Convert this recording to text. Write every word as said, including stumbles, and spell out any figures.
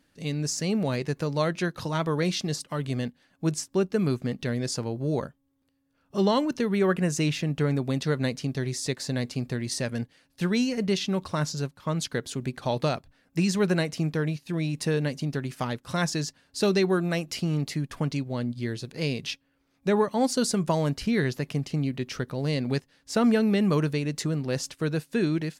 in the same way that the larger collaborationist argument would split the movement during the Civil War. Along with the reorganization during the winter of nineteen thirty-six and nineteen thirty-seven, three additional classes of conscripts would be called up. These were the nineteen thirty-three to nineteen thirty-five classes, so they were nineteen to twenty-one years of age. There were also some volunteers that continued to trickle in, with some young men motivated to enlist for the food if